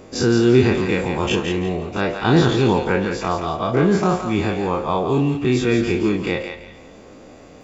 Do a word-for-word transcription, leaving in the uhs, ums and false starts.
necessary have to get from Orchard anymore like unless you're talking about branded stuff lah but branded stuff we have what our own place where we can go and get